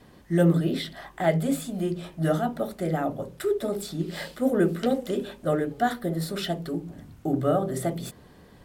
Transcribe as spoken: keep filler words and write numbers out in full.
L'homme riche a décidé de rapporter l'arbre tout entier pour le planter dans le parc de son château, au bord de sa piscine.